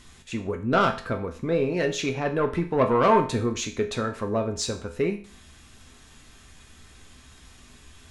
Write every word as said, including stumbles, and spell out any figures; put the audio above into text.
She would not come with me, and she had no people of her own to whom she could turn for love and sympathy.